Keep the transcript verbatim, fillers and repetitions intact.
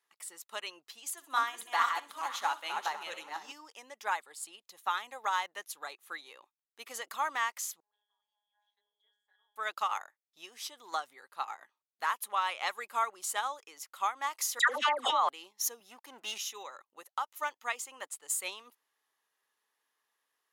X is putting peace of mind back in car shopping by putting you in the driver's seat to find a ride that's right for you. Because at CarMax, for a car, you should love your car. That's why every car we sell is CarMax certified quality, so you can be sure with upfront pricing that's the same